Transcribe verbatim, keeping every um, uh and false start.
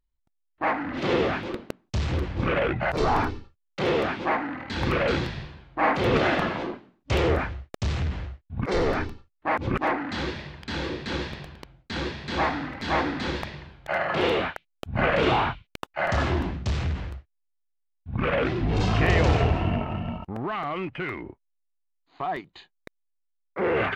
K O. Round two. Fight. Yeah.